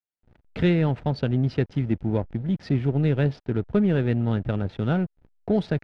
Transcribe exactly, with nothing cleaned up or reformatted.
Créée en France à l'initiative des pouvoirs publics, ces journées restent le premier événement international consacré